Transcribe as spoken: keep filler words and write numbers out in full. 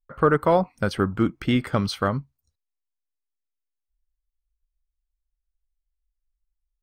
protocol. That's where bootp comes from.